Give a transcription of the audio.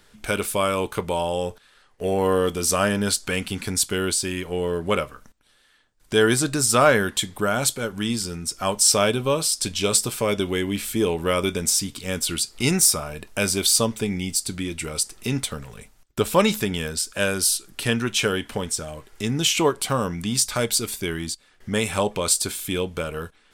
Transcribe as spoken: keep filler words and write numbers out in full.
pedophile cabal or the Zionist banking conspiracy or whatever. There is a desire to grasp at reasons outside of us to justify the way we feel rather than seek answers inside as if something needs to be addressed internally. The funny thing is, as Kendra Cherry points out, in the short term, these types of theories may help us to feel better